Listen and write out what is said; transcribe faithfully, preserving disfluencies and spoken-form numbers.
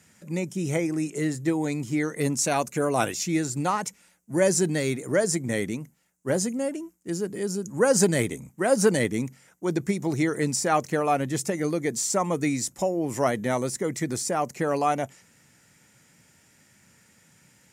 Nikki Haley is doing here in South Carolina. She is not resonating, resignating, resignating? Is it, is it resonating, resonating with the people here in South Carolina? Just take a look at some of these polls right now. Let's go to the South Carolina